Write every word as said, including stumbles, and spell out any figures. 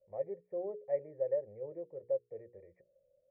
मागीर चवथ आयली जाल्यार नेवऱ्यो करतात तरेतरेच्यो.